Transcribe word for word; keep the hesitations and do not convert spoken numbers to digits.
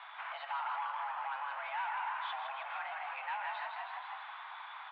is about one point one three oh, so when you put in what you notice,